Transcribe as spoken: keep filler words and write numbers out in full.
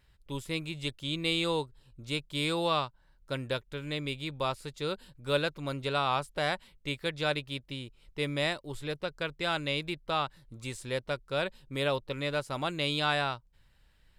तुसें गी जकीन नेईं होग जे केह् होआ! कंडक्टर ने मिगी बस्सा च गलत मंजला आस्तै टिकट जारी कीती ते में उसले तक्कर ध्यान नेईं दित्ता जिसले तक्कर मेरा उतरने दा समां नेईं आया।